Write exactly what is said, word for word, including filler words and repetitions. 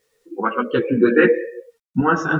pour un champ de calcul de tête, moins cinq